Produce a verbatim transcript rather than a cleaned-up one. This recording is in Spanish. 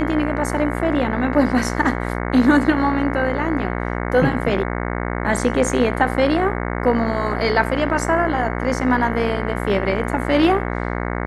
tiene que pasar en feria, no me puede pasar en otro momento del año, todo en feria. Así que sí, esta feria, como en la feria pasada, las tres semanas de, de fiebre, esta feria